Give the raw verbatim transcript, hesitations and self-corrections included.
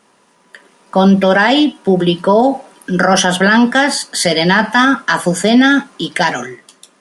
Con Toray publicó "Rosas blancas", "Serenata", "Azucena" y "Carol".